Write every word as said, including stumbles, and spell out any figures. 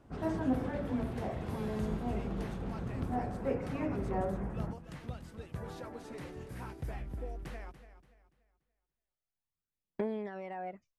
That's when the person was kept on the That's six years ago. Mm, a ver, a ver.